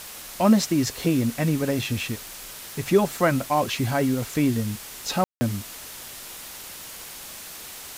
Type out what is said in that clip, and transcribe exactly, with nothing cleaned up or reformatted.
Honesty is key in any relationship. If your friend asks you how you are feeling, tell them.